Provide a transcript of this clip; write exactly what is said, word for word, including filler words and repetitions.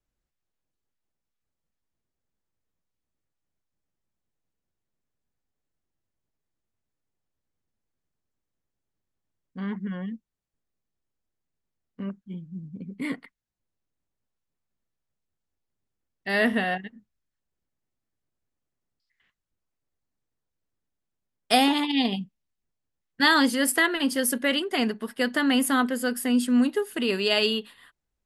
Uhum. Entendi. Aham. É. Não, justamente, eu super entendo, porque eu também sou uma pessoa que sente muito frio. E aí.